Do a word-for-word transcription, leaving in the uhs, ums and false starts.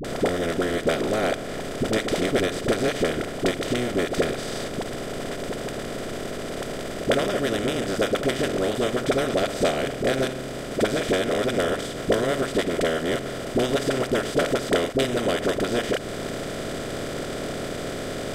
Where that let the cubitous position, the cubitus. And all that really means is that the patient rolls over to their left side, and the physician or the nurse, or whoever's taking care of you, will listen with their stethoscope in the mitral position.